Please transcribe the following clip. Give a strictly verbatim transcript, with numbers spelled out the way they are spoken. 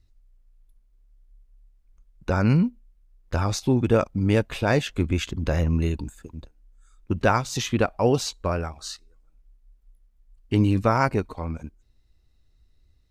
dann darfst du wieder mehr Gleichgewicht in deinem Leben finden. Du darfst dich wieder ausbalancieren, in die Waage kommen.